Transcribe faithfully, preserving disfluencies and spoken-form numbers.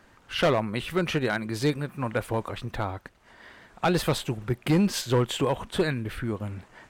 Shalom, ich wünsche dir einen gesegneten und erfolgreichen Tag. Alles, was du beginnst, sollst du auch zu Ende führen.